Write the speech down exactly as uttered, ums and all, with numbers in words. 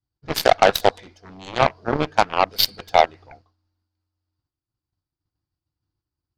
Bisher Eishockeyturnier ohne kanadische Beteiligung.